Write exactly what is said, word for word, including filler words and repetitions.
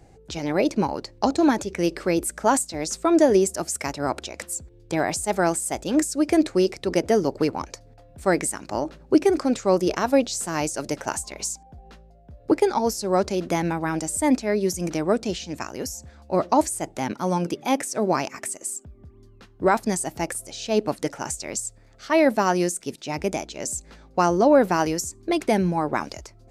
Generate mode automatically creates clusters from the list of scatter objects. There are several settings we can tweak to get the look we want. For example, we can control the average size of the clusters. We can also rotate them around the center using the rotation values, or offset them along the X or Y axis. Roughness affects the shape of the clusters. Higher values give jagged edges, while lower values make them more rounded.